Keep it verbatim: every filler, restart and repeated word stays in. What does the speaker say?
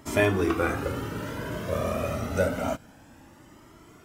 family backup uh, that I